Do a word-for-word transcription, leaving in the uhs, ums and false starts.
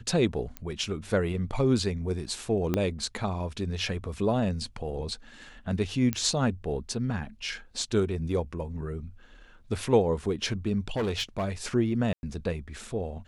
table, which looked very imposing with its four legs carved in the shape of lion's paws, and a huge sideboard to match, stood in the oblong room, the floor of which had been polished by three men the day before.